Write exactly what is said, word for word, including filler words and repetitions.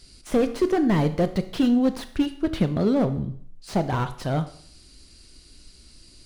"Say to the knight that the king would speak with him alone," said Arthur.